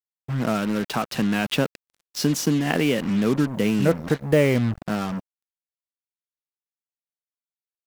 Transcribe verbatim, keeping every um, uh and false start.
uh, another top ten matchup. Cincinnati at Notre Dame. Notre Dame. Um,